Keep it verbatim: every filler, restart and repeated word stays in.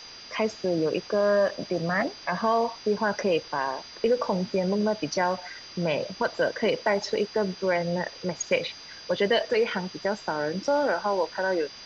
开始有一个 demand， 然后计划可以把一个空间弄得比较美，或者可以带出一个 brand message。我觉得这一行比较少人做，然后我看到有